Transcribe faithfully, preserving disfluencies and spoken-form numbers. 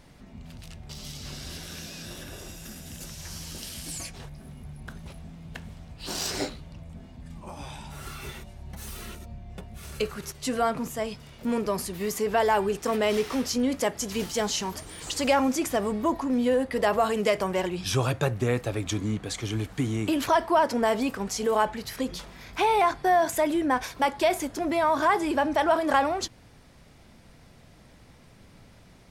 Écoute, tu veux un conseil? Monte dans ce bus et va là où il t'emmène et continue ta petite vie bien chiante. Je te garantis que ça vaut beaucoup mieux que d'avoir une dette envers lui. J'aurai pas de dette avec Johnny parce que je l'ai payé. Il fera quoi à ton avis quand il aura plus de fric? Hey Harper, salut, ma, ma caisse est tombée en rade et il va me falloir une rallonge.